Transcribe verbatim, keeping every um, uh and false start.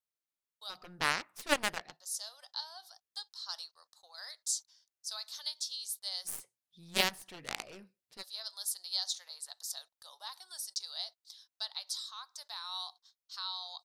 Welcome back to another episode of the Potty Report. So I kind of teased this yesterday. So if you haven't listened to yesterday's episode, go back and listen to it. But I talked about how